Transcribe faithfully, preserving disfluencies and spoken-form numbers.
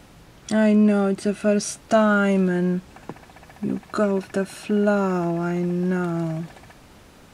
I know it's the first time and you go with the flow, I know.